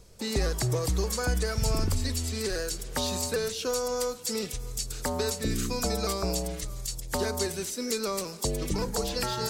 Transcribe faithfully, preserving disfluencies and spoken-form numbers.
Yet, but over them on T T L. She say, shock me, baby, fool me long. Jack, baby, see me long. The bumbo shake.